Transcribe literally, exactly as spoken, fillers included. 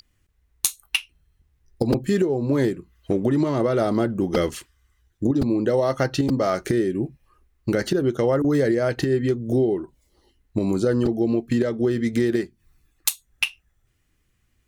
Omupiira omweru ogulimu amabala amaddugavu guli munda w'akatimba akeeru nga kirabika waliwo yali ateebye ggoolo mu muzannyo gw'omupiira gw'ebigere.